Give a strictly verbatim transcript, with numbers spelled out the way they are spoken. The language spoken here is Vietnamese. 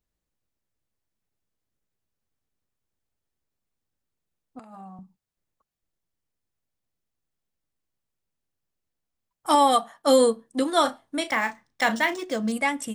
Ờ. Ờ, ừ, đúng rồi. Mấy cả cảm giác như kiểu mình đang chỉ